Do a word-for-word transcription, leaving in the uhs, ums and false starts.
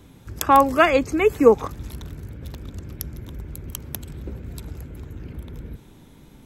Kavga etmek yok.